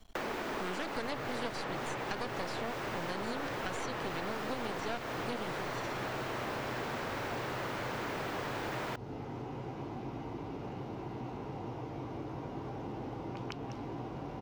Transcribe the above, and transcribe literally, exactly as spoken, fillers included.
Le jeu connaît plusieurs suites, adaptations en anime ainsi que de nombreux médias dérivés.